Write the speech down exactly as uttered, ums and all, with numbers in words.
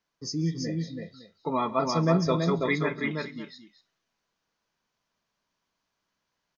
sis més, com a avançament del seu primer disc.